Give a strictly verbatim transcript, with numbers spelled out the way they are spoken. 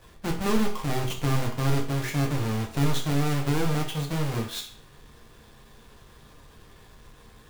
At later calls during the greater Bolshevik era, things remained very much as they were.